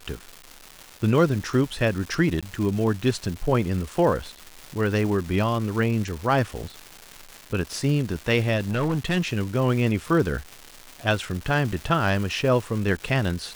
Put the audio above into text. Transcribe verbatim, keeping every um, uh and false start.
active. The Northern troops had retreated to a more distant point in the forest, where they were beyond the range of rifles, but it seemed that they had no intention of going any further, as from time to time a shell from their cannons